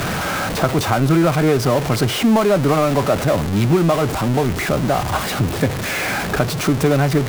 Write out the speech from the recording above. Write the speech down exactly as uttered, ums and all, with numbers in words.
자꾸 잔소리를 하려 해서 벌써 흰머리가 늘어나는 것 같아요. 이불 막을 방법이 필요한다 하셨는데 같이 출퇴근하실